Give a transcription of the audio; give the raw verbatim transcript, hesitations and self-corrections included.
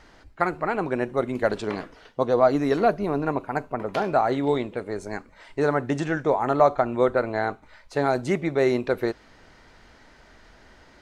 Connect பண்ணால் நமக்கு networking கிடச்சிருங்க. ஓகேவா? இது எல்லாத்தையும் வந்து நம்ம கனெக்ட் பண்ணுறது தான் இந்த ஐஓ இன்டர்ஃபேஸுங்க. இது நம்ம டிஜிட்டல் டு அனலாக் கன்வெர்ட்டருங்க. சரிங்களா? GB by interface